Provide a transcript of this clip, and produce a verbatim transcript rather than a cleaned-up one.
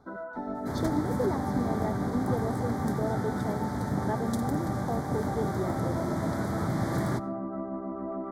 چگونه به دست می‌آید این گلاس زیبا را بچشید و به میان خاک و گل بیاندازید.